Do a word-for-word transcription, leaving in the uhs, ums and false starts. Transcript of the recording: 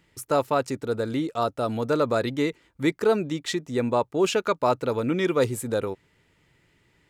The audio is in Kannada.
ಮುಸ್ತಫಾ ಚಿತ್ರದಲ್ಲಿ ಆತ ಮೊದಲ ಬಾರಿಗೆ ವಿಕ್ರಮ್ ದೀಕ್ಷಿತ್ ಎಂಬ ಪೋಷಕ ಪಾತ್ರವನ್ನು ನಿರ್ವಹಿಸಿದರು.